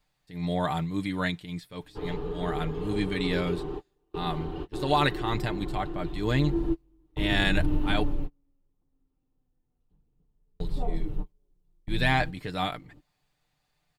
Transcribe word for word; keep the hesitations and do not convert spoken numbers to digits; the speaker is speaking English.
more on movie rankings, focusing more on movie videos. Um, just a lot of content we talked about doing, and I to do that because I'm